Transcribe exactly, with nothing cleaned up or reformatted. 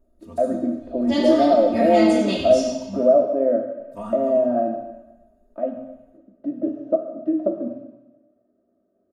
everything's totally blown out. Your hands and knees. I go out there and I did this, did something